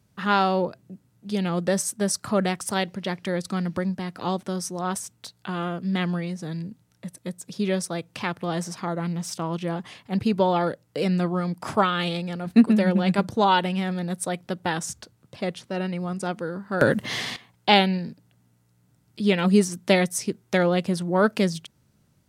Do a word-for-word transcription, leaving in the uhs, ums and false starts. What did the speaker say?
how, you know, this, this Kodak slide projector is going to bring back all of those lost uh, memories. And it's, it's he just, like, capitalizes hard on nostalgia. And people are in the room crying, and they're, like, applauding him. And it's, like, the best pitch that anyone's ever heard. And, you know, he's there. It's, they're like, his work is